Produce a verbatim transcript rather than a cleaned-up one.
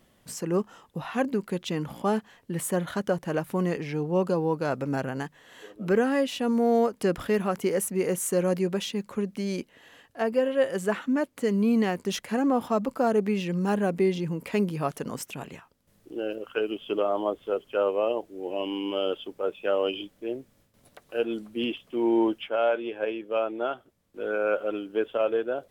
سلو و هر دو کچین خواه لسر خطا تلفون جواغا واغا بمرنه. برای شما تبخیر هاتی اس بی اس رادیو بشه کردی اگر زحمت نینه تشکرم آخوا بکار بیج مره بیجی هون کنگی هاتن استرالیا. خیر و سلامت سرچاوا و هم سپاسیا واجدین. البیست و چاری حیوانه الوی ساله ده